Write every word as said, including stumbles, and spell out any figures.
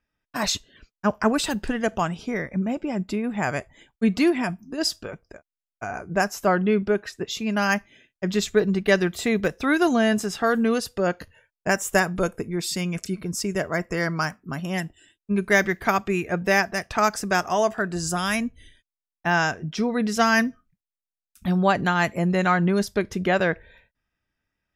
Gosh, I, I wish I'd put it up on here, and maybe I do have it. We do have this book, though. Uh, that's our new books that she and I have just written together too. But Through the Lens is her newest book. That's that book that you're seeing. If you can see that right there in my, my hand, you can grab your copy of that. That talks about all of her design, uh, jewelry design and whatnot. And then our newest book together